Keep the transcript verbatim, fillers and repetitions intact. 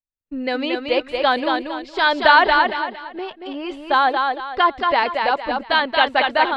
ਨਵੇਂ ਟੈਕਸ ਕਾਨੂੰਨ ਸ਼ਾਨਦਾਰ ਹਨ! ਮੈਂ ਇਸ ਸਾਲ ਘੱਟ ਟੈਕਸ ਦਾ ਭੁਗਤਾਨ ਕਰ ਸਕਦਾ ਹਾਂ!